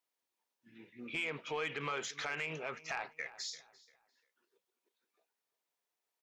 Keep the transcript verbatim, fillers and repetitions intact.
He employed the most cunning of tactics.